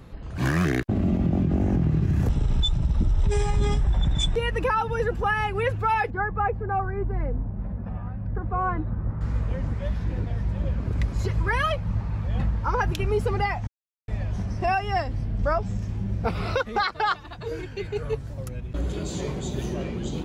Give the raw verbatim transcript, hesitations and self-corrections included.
Dude, the Cowboys are playing. We just brought our dirt bikes for no reason. For fun. There's fish in there too. Shit, really? Yeah. I'm gonna have to give me some of that. Yeah. Hell yeah, bro.